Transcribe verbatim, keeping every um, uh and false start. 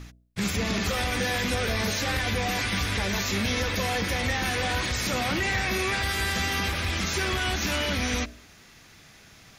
にせんごねんの列車で悲しみを越えてなら少年は